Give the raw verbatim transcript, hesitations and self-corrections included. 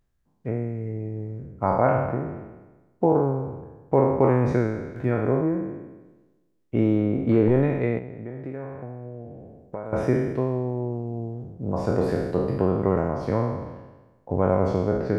eh, aparte, por, por, por iniciativa propia, y, y viene, eh, viene tirado como para cierto, no sé, por cierto tipo de programación o para resolver